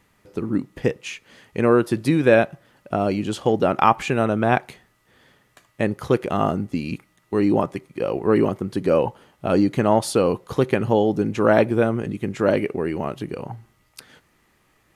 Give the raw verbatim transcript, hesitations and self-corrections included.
the root pitch. In order to do that, uh, you just hold down Option on a Mac and click on the where you want the uh, where you want them to go. Uh, you can also click and hold and drag them, and you can drag it where you want it to go.